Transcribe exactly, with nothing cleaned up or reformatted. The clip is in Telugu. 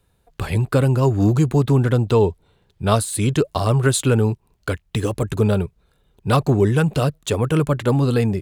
భయంకరంగా ఊగిపోతూ ఉండడంతో నా సీటు ఆర్మ్రెస్ట్లను గట్టిగా పట్టుకున్నాను, నాకు ఒళ్ళంతా చెమటలు పట్టడం మొదలైంది.